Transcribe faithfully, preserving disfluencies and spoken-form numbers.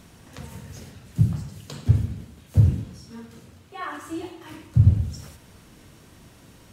Yeah, see, I